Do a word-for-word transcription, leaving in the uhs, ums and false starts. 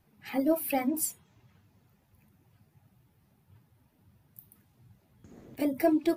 Hello, friends. Welcome to